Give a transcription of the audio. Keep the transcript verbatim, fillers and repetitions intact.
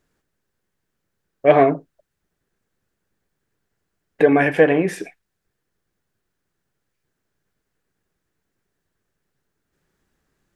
Aham. Tem uma referência.